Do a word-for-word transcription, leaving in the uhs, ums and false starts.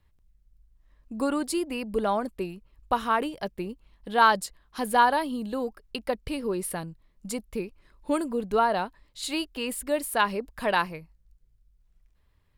ਗੁਰੂ ਜੀ ਦੇ ਬੁਲਾਉਣ ਤੇ ਪਹਾੜੀ ਅਤੇ ਰਾਜ ਹਜ਼ਾਰਾਂ ਹੀ ਲੋਕ ਇਕੱਠੇ ਹੋਏ ਸਨ, ਜਿੱਥੇ ਹੁਣ ਗੁਰਦੁਆਰਾ ਸ੍ਰੀ ਕੇਸਗੜ੍ਹ ਸਾਹਿਬ ਖੜ੍ਹਾ ਹੈ।